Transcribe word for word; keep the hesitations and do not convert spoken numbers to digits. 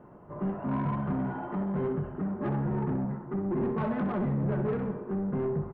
Ipanema, Rio de Janeiro.